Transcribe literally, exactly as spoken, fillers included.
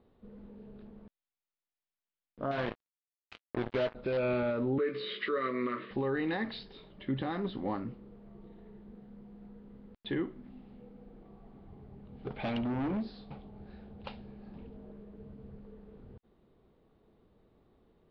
Alright, we've got uh, Lidstrom Flurry next. Two times. One. Two. The Penguins.